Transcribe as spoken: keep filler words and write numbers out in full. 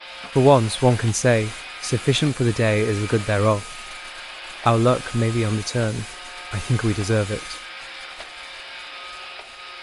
For once, one can say, sufficient for the day is the good thereof. Our luck may be on the turn. I think we deserve it.